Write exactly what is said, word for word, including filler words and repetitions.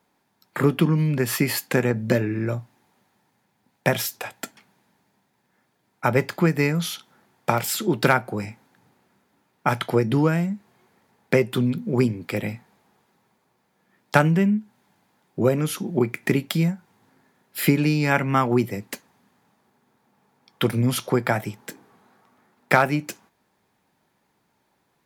Rutulum desistere bello perstat. Abetque Deos pars utraque, atque duae petum vincere. Tandem Venus victricia filii arma videt, turnusque cadit, cadit